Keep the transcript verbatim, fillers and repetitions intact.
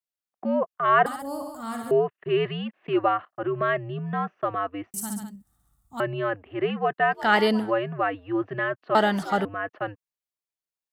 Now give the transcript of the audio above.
RO फेरी सेवाहरूमा निम्न समावेश छन्। अन्य धेरैवटा कार्यान्वयन वा योजना चरणहरूमा छन्।